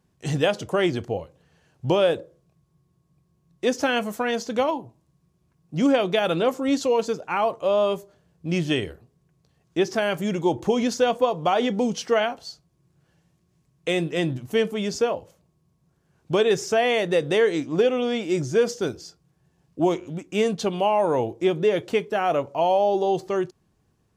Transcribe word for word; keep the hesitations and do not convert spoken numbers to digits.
That's the crazy part. But it's time for France to go. You have got enough resources out of Niger. It's time for you to go pull yourself up by your bootstraps and, and fend for yourself. But it's sad that their literally existence will end tomorrow if they're kicked out of all those thirteen.